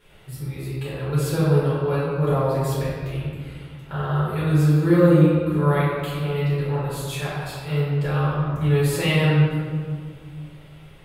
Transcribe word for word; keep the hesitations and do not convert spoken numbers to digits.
his music, and it was certainly not what, what I was expecting. Um, it was a really great, candid, honest chat, and um, you know, Sam